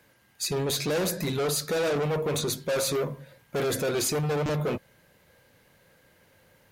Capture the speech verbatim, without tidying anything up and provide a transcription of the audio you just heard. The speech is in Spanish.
Sin mezclar estilos, cada uno con su espacio, pero estableciendo una continuidad.